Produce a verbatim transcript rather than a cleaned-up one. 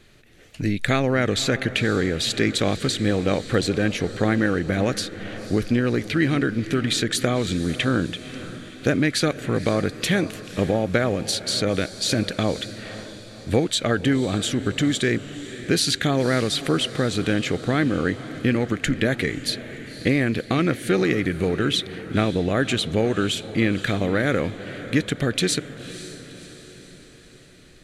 The Colorado Secretary of State's office mailed out presidential primary ballots with nearly three hundred thirty-six thousand returned. That makes up for about a tenth of all ballots sent out. Votes are due on Super Tuesday. This is Colorado's first presidential primary in over two decades. And unaffiliated voters, now the largest voters in Colorado, get to participate